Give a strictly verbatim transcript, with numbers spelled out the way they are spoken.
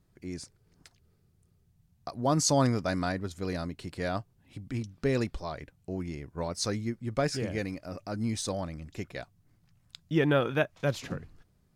is one signing that they made was Viliami Kikau. He, he barely played all year, right? So you, you're basically yeah. getting a, a new signing in Kikau. Yeah, no, that that's true.